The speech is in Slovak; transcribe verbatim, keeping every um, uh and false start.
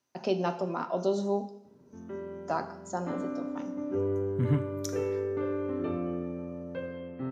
a keď na to má odozvu, tak za nás je to fajn. Mm-hmm.